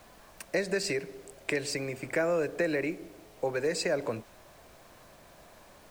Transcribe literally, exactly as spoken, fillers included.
Es decir, que el significado de Teleri obedece al contexto.